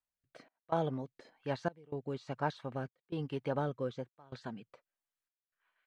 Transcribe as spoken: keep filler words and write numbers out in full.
palmut ja saviruukuissa kasvavat pinkit ja valkoiset balsamit.